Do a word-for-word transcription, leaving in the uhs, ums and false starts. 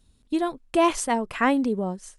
You don't guess how kind he was.